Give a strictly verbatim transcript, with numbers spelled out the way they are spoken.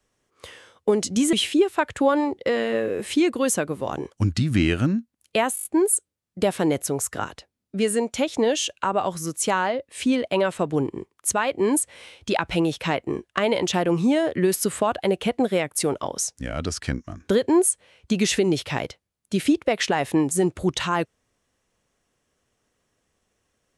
Und diese sind durch vier Faktoren äh, viel größer geworden. Und die wären? Erstens der Vernetzungsgrad. Wir sind technisch, aber auch sozial viel enger verbunden. Zweitens die Abhängigkeiten. Eine Entscheidung hier löst sofort eine Kettenreaktion aus. Ja, das kennt man. Drittens die Geschwindigkeit. Die Feedbackschleifen sind brutal.